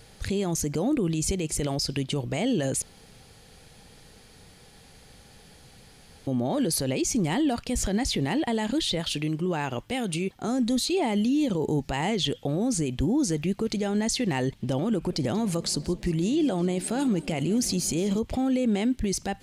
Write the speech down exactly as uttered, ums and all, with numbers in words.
Pris en seconde au lycée d'excellence de Diourbel. Au moment, Le Soleil signale l'Orchestre national à la recherche d'une gloire perdue, un dossier à lire aux pages onze et douze du quotidien national. Dans le quotidien Vox Populi, l'on informe qu'Aliou Cissé reprend les mêmes plus papiers